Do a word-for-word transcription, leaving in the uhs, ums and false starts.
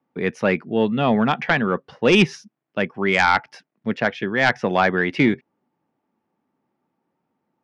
It's like, well, no, we're not trying to replace like React, which actually React's a library too.